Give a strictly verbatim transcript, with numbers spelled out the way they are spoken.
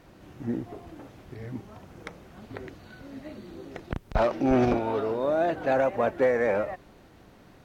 Umur cara patere